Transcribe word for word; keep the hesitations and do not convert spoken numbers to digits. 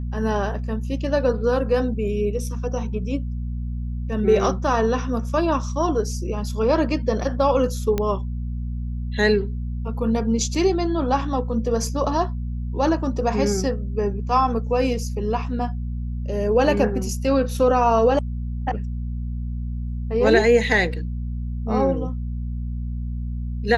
انا كان في كده جزار جنبي لسه فتح جديد، كان امم. بيقطع اللحمه رفيع خالص، يعني صغيره جدا قد عقله الصباع. حلو. فكنا بنشتري منه اللحمه وكنت بسلقها، ولا كنت بحس امم. ب- بطعم كويس في اللحمه، آه، ولا كانت امم. بتستوي بسرعه ولا. ولا تخيلي. اي حاجه. اه والله. امم. لا